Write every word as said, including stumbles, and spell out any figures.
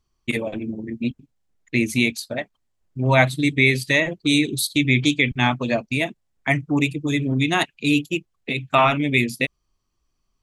ये वाली मूवी भी, क्रेजी एक्स फाइव। वो एक्चुअली बेस्ड है कि उसकी बेटी किडनैप हो जाती है, एंड पूरी की पूरी मूवी ना एक ही एक कार में बेस्ड है।